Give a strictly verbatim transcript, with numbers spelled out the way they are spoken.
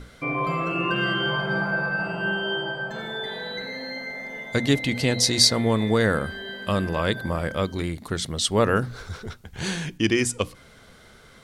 A gift you can't see someone wear, unlike my ugly Christmas sweater. It is a